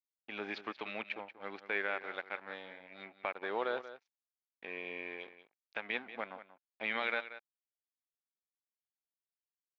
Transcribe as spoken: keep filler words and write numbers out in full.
y lo disfruto mucho. Me gusta ir a relajarme un par de horas. Eh, también, bueno, a mí me agrada